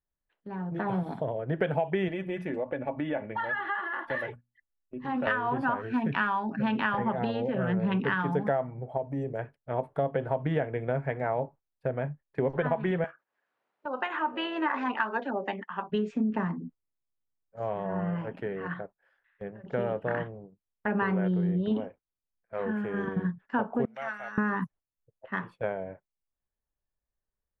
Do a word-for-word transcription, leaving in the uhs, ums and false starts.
แล้วนี่แต่ อ๋อนี่เป็นฮ็อบบี้นี่นี่ถือว่าเป็นฮ็อบบี้อย่างหนึ่งไหมใช่ไหม ที่แฮงที่ใช้ที่ใช้ เอาท์เนาะแฮงเอาท์แฮงเอาท์ฮอบบี้แฮงเอาท์เออถือเป็นแฮงเป็นเอาท์กิจกรรมฮ็อบบี้ไหมนะครับก็เป็นฮ็อบบี้อย่างหนึ่งนะแฮงเอาท์ใช่ไหมถือว่าเป็นฮ็อบบี้ใช่ไหมถือว่าเป็นฮอบบี้นะแฮงเอาท์ก็ถือว่าเป็นฮอบบี้เช่นกันอ๋อใช่โอเคค่ะครับเห็นโอเคก็ต้อค่ะงประมาณนีดูแลตัวเอง้ด้วยโอค่ะเคขอบขอบคุณคุณมากค่ะครับค่ะที่แชร์